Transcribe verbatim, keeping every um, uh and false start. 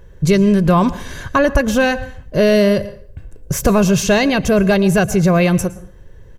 dzienny dom, ale także stowarzyszenia czy organizacje działające